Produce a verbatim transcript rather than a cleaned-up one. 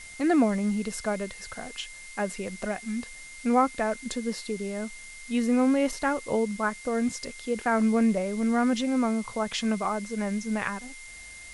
In the morning he discarded his crutch, as he had threatened, and walked out to the studio, using only a stout old blackthorn stick he had found one day when rummaging among a collection of odds and ends in the attic.